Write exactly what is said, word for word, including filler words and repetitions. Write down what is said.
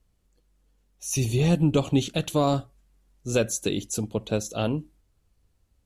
Sie werden doch nicht etwa…, setzte ich zum Protest an.